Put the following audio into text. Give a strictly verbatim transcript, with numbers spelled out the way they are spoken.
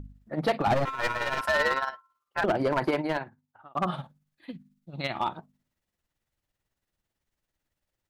Anh check lại này này sẽ check lại dạng lại cho em nha. Nghe hả?